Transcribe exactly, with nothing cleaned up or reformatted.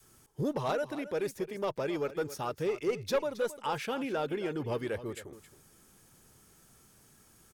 હું ભારતની પરિસ્થિતિમાં પરિવર્તન સાથે એક જબરદસ્ત આશાની લાગણી અનુભવી રહ્યો છું.